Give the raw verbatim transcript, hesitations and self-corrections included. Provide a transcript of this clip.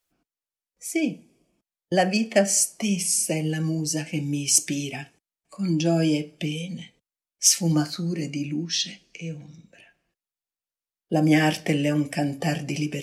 Sì, la vita stessa è la musa che mi ispira, con gioie e pene, sfumature di luce e ombra. La mia arte è un cantar di libertà.